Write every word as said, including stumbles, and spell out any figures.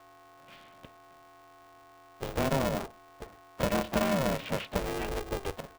Здорово. Ты расстраиваешься, что меня не будет?